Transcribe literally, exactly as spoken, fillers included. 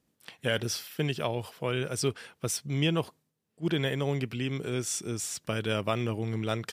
Ja, das finde ich auch voll. Also was mir noch gut in Erinnerung geblieben ist, ist bei der Wanderung im Landkreis